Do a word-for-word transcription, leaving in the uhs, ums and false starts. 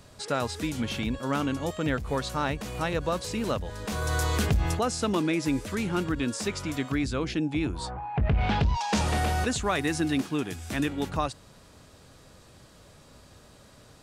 style speed machine around an open-air course high, high above sea level. Plus some amazing three hundred sixty degrees ocean views. This ride isn't included, and it will cost